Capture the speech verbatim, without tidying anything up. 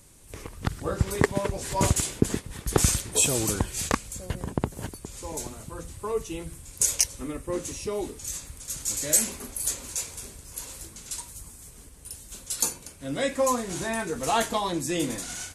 Where's the least vulnerable spot? Shoulder. Shoulder. So when I first approach him, I'm going to approach his shoulder. Okay? And they call him Xander, but I call him Z-Man.